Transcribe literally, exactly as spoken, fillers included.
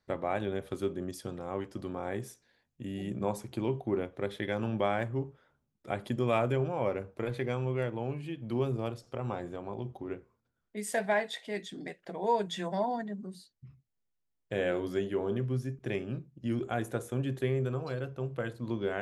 trabalho, né? Fazer o demissional e tudo mais. E, nossa, que loucura. Para chegar num bairro, aqui do lado é uma hora. Para chegar num lugar longe, duas horas para mais. É uma loucura. E você vai de quê? De metrô, de ônibus? É, eu usei ônibus e trem. E o- a estação de trem ainda não era tão perto do lugar.